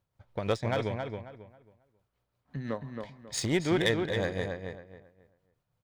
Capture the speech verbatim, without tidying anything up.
Cuando hacen algo. No, no. Sí, dude. Sí, el, eh, eh, eh,